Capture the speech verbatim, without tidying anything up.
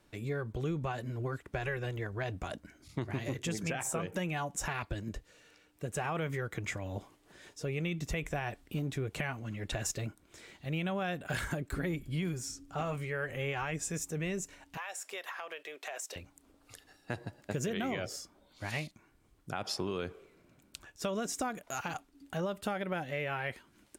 your blue button worked better than your red button, right? It just exactly. means something else happened that's out of your control. So you need to take that into account when you're testing. And you know what a great use of your A I system is? Ask it how to do testing. Because it knows, right? Absolutely. So let's talk. Uh, I love talking about A I.